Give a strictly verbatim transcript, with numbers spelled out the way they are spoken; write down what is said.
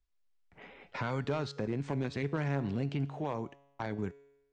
How does that infamous Abraham Lincoln quote, "I would